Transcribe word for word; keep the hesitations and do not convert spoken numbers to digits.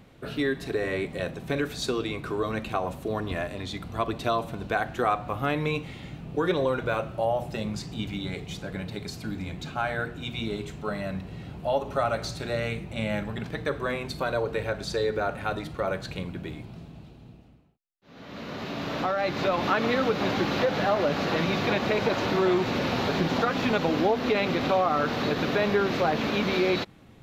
We're here today at the Fender facility in Corona, California, and as you can probably tell from the backdrop behind me, we're going to learn about all things E V H. They're going to take us through the entire E V H brand, all the products today, and we're going to pick their brains, find out what they have to say about how these products came to be. All right, so I'm here with Mister Chip Ellis, and he's going to take us through the construction of a Wolfgang guitar at the Fender slash E V H